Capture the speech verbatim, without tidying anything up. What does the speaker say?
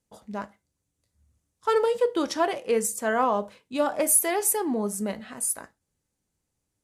تخمدانه. خانمایی که دچار اضطراب یا استرس مزمن هستن.